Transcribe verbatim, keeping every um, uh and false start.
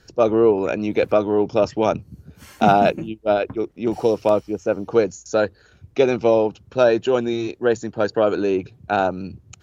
bugger all, and you get bugger all plus one. Uh, you, uh, you'll, you'll qualify for your seven quids. So get involved, play, join the Racing Post Private League. Um,